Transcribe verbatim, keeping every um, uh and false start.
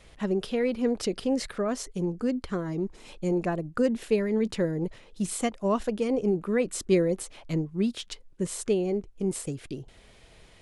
Having carried him to King's Cross in good time, and got a good fare in return, he set off again in great spirits, and reached the stand in safety.